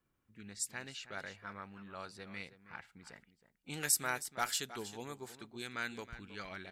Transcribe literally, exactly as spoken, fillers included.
دونستنش برای هممون لازمه حرف میزنیم. این قسمت بخش دوم گفتگوی من با پوریا عالمی.